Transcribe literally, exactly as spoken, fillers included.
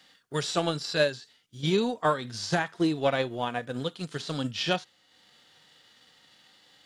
where someone says, you are exactly what I want. I've been looking for someone just